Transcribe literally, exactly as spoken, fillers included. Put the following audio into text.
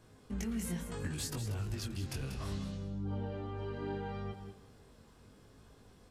douze. Le standard des auditeurs.